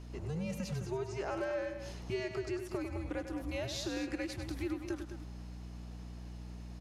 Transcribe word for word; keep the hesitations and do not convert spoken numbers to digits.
No nie jesteśmy z Łodzi, ale ja jako dziecko i mój brat również graliśmy tu wielu